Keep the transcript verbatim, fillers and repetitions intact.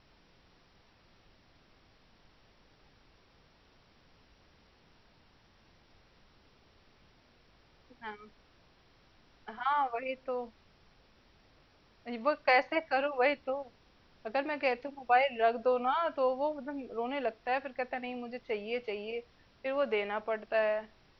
हाँ हाँ, वही तो। वो कैसे करूं, वही तो। अगर मैं कहती हूँ मोबाइल रख दो ना, तो वो एकदम रोने लगता है, फिर कहता है नहीं मुझे चाहिए चाहिए, फिर वो देना पड़ता है।